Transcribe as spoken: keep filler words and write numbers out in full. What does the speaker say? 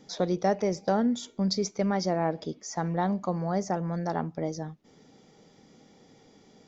La sexualitat és, doncs, un sistema jeràrquic, semblant com ho és el món de l'empresa.